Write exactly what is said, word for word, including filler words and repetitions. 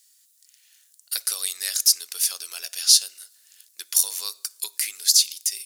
Un corps inerte ne peut faire de mal à personne, ne provoque aucune hostilité.